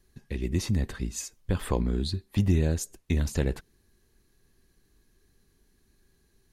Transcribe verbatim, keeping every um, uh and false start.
Elle est dessinatrice, performeuse, vidéaste et installatrice.